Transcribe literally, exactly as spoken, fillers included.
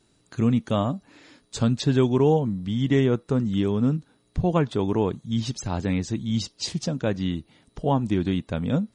그러니까 전체적으로 미래의 어떤 예언은 포괄적으로 이십사 장에서 이십칠 장까지 포함되어져 있다면